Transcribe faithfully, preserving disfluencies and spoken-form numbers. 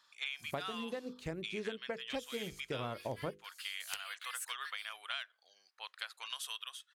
Va a terminar Keanu Reeves Perspective, que va a offer. Porque Anabel Torres Colbert va a inaugurar un podcast con nosotros